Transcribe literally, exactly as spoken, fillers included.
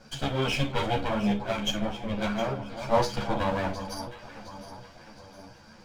داشته باشید با یه دانه پرچم میدهد خواست خداوند است.